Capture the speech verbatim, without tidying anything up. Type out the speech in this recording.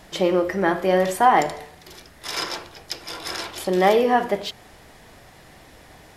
chain will come out the other side. So now you have the